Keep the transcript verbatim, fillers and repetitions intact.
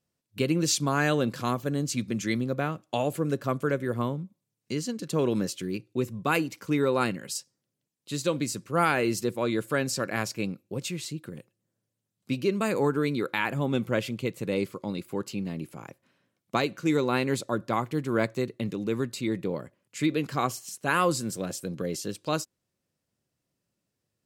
Getting the smile and confidence you've been dreaming about, all from the comfort of your home, isn't a total mystery with Byte clear aligners. Just don't be surprised if all your friends start asking, what's your secret? Begin by ordering your at-home impression kit today for only fourteen ninety-five dollars. Byte clear aligners are doctor-directed and delivered to your door. Treatment costs thousands less than braces, plus